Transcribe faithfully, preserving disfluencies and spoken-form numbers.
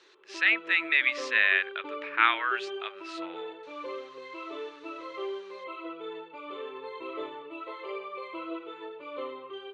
Same thing may be said of the powers of the soul.